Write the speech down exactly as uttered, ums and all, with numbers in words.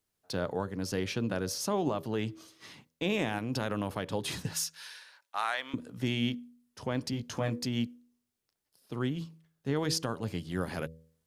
uh, organization that is so lovely. And I don't know if I told you this, I'm the twenty twenty-three. They always start like a year ahead of